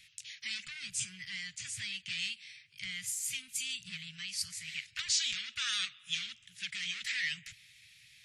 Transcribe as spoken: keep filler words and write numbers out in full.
係公元前誒七世紀誒先知耶利米所寫嘅。當時猶大猶這個猶太人